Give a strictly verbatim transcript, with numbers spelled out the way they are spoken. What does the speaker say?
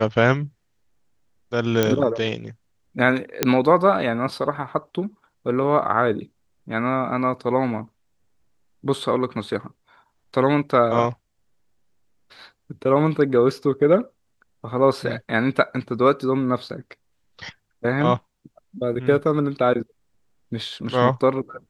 فاهم؟ ده اللي لا لا، مضايقني. يعني الموضوع ده يعني انا الصراحه حاطه اللي هو عادي. يعني انا انا طالما، بص اقول لك نصيحه. طالما انت اه. طالما انت اتجوزت وكده، فخلاص. مم. يعني انت انت دلوقتي ضامن نفسك، فاهم؟ اه. بعد كده مم. تعمل اللي انت عايزه. مش مش اه. مضطر